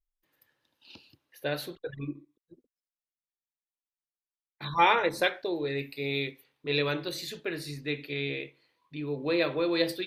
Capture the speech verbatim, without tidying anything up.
Está súper. Ajá, exacto, güey, de que me levanto así súper, así de que digo, güey, a huevo, ya estoy